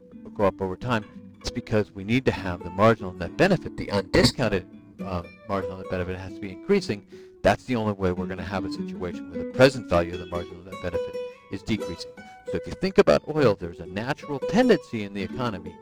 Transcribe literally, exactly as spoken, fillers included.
will go up over time. It's because we need to have the marginal net benefit, the undiscounted uh, marginal net benefit has to be increasing. That's the only way we're going to have a situation where the present value of the marginal net benefit is decreasing. So if you think about oil, there's a natural tendency in the economy